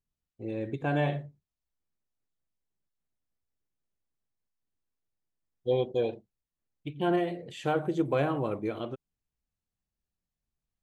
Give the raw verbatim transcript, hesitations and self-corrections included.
Ee, bir tane, evet evet. Bir tane şarkıcı bayan var diyor. Adı